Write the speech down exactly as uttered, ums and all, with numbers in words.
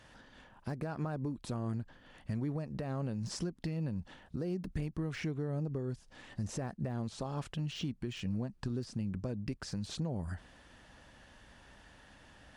I got my boots on, and we went down and slipped in and laid the paper of sugar on the berth and sat down soft and sheepish and went to listening to Bud Dixon snore.